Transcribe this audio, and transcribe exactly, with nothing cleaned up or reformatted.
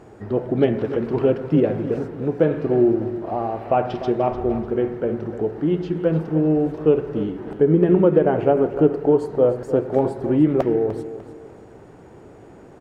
documente, pentru hârtie, adică nu pentru a face ceva concret pentru copii, ci pentru hârtii. Pe mine nu mă deranjează cât costă să construim o